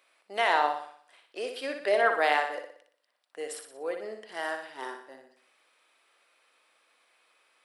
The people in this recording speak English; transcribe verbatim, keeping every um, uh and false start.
Now, if you'd been a rabbit, this wouldn't have happened.